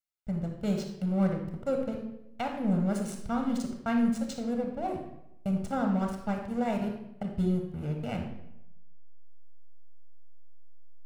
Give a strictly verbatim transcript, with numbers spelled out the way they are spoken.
When the fish in order to cook it, everyone was astonished at finding such a little boy, and Tom was quite delighted at being free again.